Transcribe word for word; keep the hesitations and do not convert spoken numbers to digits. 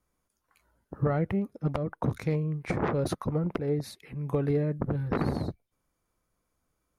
Writing about cocaine was commonplace in Goliad verse.